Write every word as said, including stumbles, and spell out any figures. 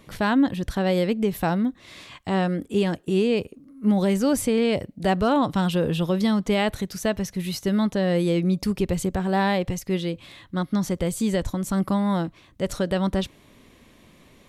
femme, je travaille avec des femmes euh, et, et mon réseau, c'est d'abord, enfin, je, je reviens au théâtre et tout ça parce que justement, il y a eu MeToo qui est passé par là et parce que j'ai maintenant cette assise à trente-cinq ans euh, d'être davantage